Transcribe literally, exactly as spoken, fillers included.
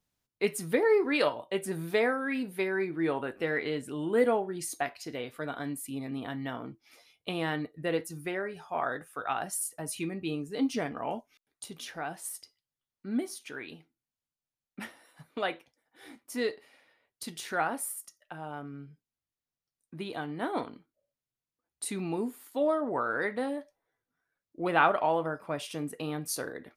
It's very real. It's very, very real that there is little respect today for the unseen and the unknown, and that it's very hard for us as human beings in general to trust mystery. Like to to trust um the unknown, to move forward without all of our questions answered.